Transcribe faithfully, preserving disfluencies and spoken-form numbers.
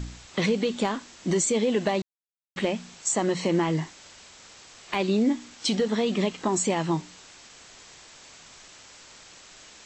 Rebecca, de serrer le bail. Plaît, ça me fait mal. Aline, tu devrais y penser avant.